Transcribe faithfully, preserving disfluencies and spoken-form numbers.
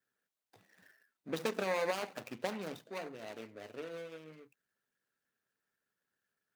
Beste proba bat Akitania eskualdearen berre...